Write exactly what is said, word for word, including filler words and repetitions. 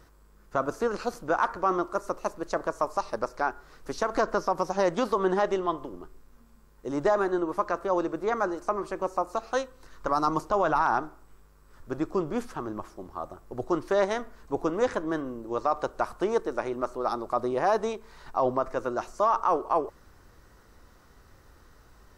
فبتصير الحسبة أكبر من قصة حسبة شبكة الصرف الصحي. بس كان في الشبكة الصرف الصحية جزء من هذه المنظومة اللي دائما انه بفكر فيها، واللي بده يعمل يصمم شبكة الصرف الصحي طبعا على المستوى العام بده يكون بيفهم المفهوم هذا، وبكون فاهم، بكون ماخذ من وزارة التخطيط إذا هي المسؤولة عن القضية هذه، أو مركز الإحصاء أو أو